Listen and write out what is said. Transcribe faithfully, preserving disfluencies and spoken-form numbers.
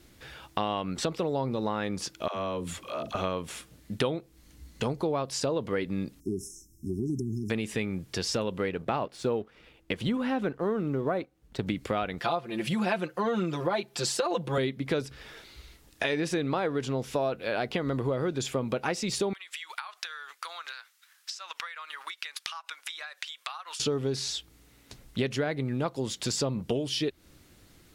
Um, something along the lines of of don't don't go out celebrating if you really don't have anything to celebrate about. So if you haven't earned the right to be proud and confident, if you haven't earned the right to celebrate, because uh, this is my original thought, I can't remember who I heard this from, but I see so many of you out there going to celebrate on your weekends, popping V I P bottle service, yet dragging your knuckles to some bullshit